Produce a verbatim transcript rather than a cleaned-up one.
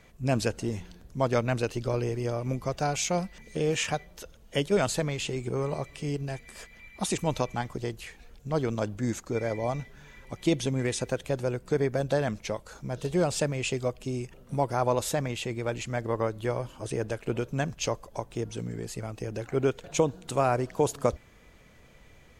nemzeti, Magyar Nemzeti Galéria munkatársa, és hát egy olyan személyiségről, akinek azt is mondhatnánk, hogy egy nagyon nagy bűvköre van a képzőművészetet kedvelők körében, de nem csak. Mert egy olyan személyiség, aki magával a személyiségével is megragadja az érdeklődőt, nem csak a képzőművész iránt érdeklődött. Csontváry Kostka